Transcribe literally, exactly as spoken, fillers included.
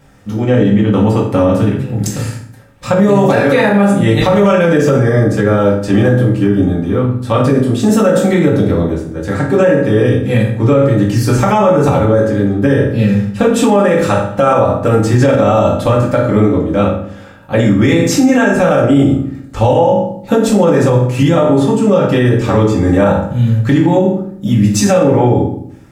누구냐의 의미를 넘어섰다. 저는 이렇게 봅니다. 파묘 관련, 예, 파묘 관련해서는 제가 재미난 좀 기억이 있는데요. 저한테는 좀 신선한 충격이었던 경험이었습니다. 제가 학교 다닐 때 예. 고등학교 이제 기숙사 사감하면서 아르바이트를 했는데 예. 현충원에 갔다 왔던 제자가 저한테 딱 그러는 겁니다. 아니 왜 친일한 사람이 더 현충원에서 귀하고 소중하게 다뤄지느냐. 음. 그리고 이 위치상으로